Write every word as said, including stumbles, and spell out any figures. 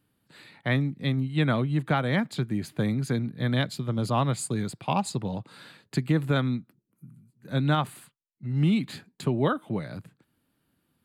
And, and you know, you've got to answer these things and, and answer them as honestly as possible to give them enough meat to work with.